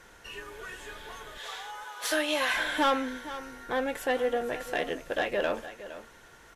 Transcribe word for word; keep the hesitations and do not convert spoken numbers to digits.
So yeah, um, I'm excited, I'm excited, but I gotta